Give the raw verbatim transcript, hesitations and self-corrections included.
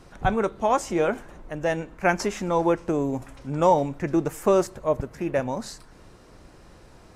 I'm going to pause here and then transition over to GNOME to do the first of the three demos.